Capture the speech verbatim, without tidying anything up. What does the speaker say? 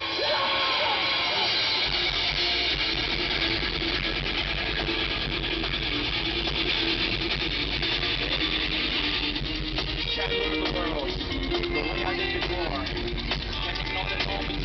Champion of the world, the way I did before.